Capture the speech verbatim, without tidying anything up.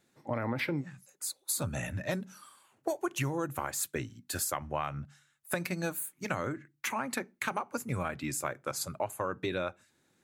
on our mission. Yeah, that's awesome, man. And what would your advice be to someone thinking of, you know, trying to come up with new ideas like this and offer a better